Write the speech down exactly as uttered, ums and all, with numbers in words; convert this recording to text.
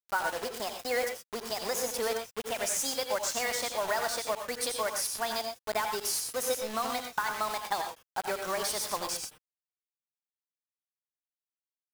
Father, that we can't hear it, we can't listen to it, we can't receive it or cherish it or relish it or preach it or explain it without the explicit moment-by-moment help of your gracious Holy Spirit.